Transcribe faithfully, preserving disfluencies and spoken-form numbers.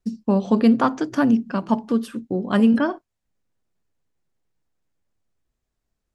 어, 거긴 따뜻하니까 밥도 주고 아닌가?